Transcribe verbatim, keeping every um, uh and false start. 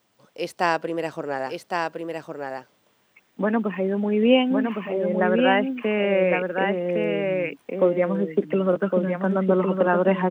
esta primera jornada, esta primera jornada? Bueno, pues ha ido muy bien. Bueno, pues ha ido eh, muy la verdad bien. es que la verdad eh, es que eh, podríamos decir que los datos que nos están dando los operadores